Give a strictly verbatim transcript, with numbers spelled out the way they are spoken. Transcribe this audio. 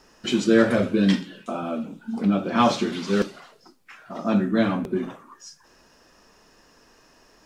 Churches there have been, uh, not the house churches, they're uh, underground. But